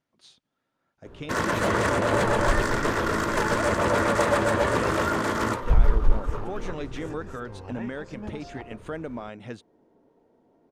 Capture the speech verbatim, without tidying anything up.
I can't Fortunately, Jim Rickards, an American patriot and friend of mine, has